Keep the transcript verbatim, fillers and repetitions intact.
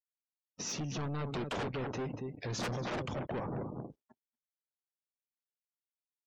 S'il y en a de trop gâtés, elles sauront foutre en quoi.